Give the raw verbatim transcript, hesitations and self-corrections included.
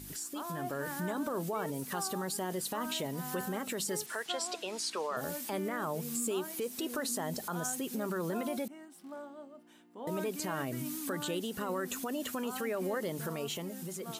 Sleep Number, number one in customer satisfaction with mattresses purchased in-store. And now, save fifty percent on the Sleep Number limited limited time. For J D Power twenty twenty-three award information, visit